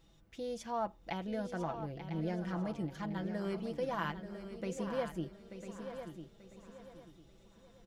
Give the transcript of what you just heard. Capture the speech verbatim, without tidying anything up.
พี่ชอบแอดเรื่องตลอดเลยหนูยังทำไม่ถึงขั้นนั้นเลยพี่ก็อย่าไปซีเรียสสิ